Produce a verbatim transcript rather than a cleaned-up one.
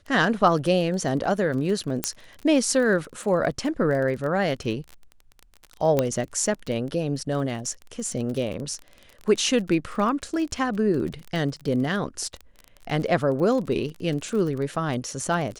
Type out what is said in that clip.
And while games and other amusements may serve for a temporary variety, always excepting games known as kissing games, which should be promptly tabooed and denounced, and ever will be in truly refined society.